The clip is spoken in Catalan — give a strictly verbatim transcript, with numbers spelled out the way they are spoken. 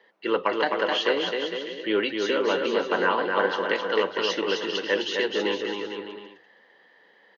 I l'apartat tercer prioritza la via penal quan es detecta la possible existència d'un impediment.